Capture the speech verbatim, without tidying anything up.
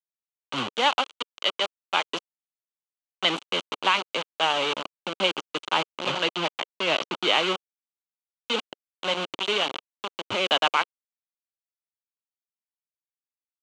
Ja, også at jeg faktisk, man ser langt efter øh, sympatiske træk. Nogle af de her karakterer, altså de er jo manipulerende psykopater, der bare